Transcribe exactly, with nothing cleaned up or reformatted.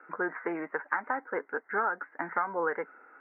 includes the use of antiplatelet drugs and thrombolytic